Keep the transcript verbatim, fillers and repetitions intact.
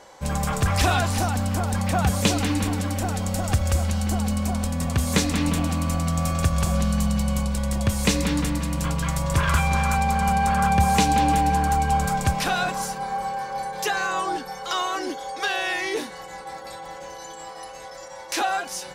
Cut, cut, cut, cut. Down on me. Cut.